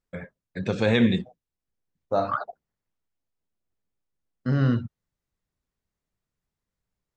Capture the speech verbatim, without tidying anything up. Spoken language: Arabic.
انت فاهمني؟ صح. امم